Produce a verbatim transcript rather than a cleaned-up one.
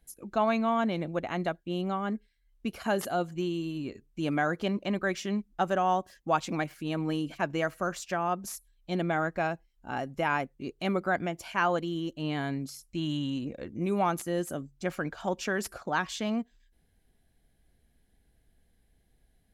going on and it would end up being on because of the the American integration of it all, watching my family have their first jobs in America, uh, that immigrant mentality and the nuances of different cultures clashing